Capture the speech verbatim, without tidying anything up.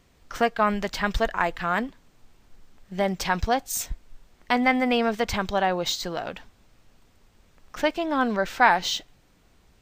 click on the template icon, then Templates, and then the name of the template I wish to load. Clicking on Refresh